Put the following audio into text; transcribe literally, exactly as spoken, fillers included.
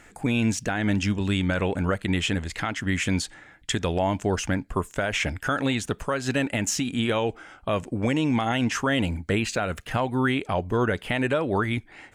Queen's Diamond Jubilee Medal in recognition of his contributions to the law enforcement profession. Currently, he's the president and C E O of Winning Mind Training, based out of Calgary, Alberta, Canada, where he